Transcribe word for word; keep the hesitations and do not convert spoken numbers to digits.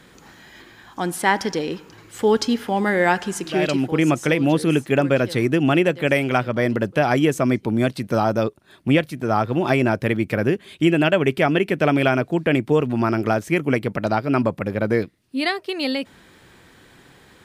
On Saturday, forty former Iraqi security குடிமக்களை மோசூலுக்கு இடம்பெறச் செய்து மனித கிடயங்களாக பயன்படுத்த ஐஎஸ் அமைப்பு முயற்சித்ததாக முயற்சித்ததாகவும் ஐநா தெரிவிக்கிறது. இந்த நடவடிக்கை அமெரிக்க தலைமையிலான கூட்டணி போர் விமானங்களால் சீர்குலைக்கப்பட்டதாக நம்பப்படுகிறது. ஈராக்கின் எல்லை